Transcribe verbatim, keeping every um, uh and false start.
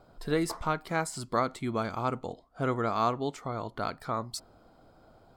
Today's podcast is brought to you by Audible. Head over to audible trial dot com.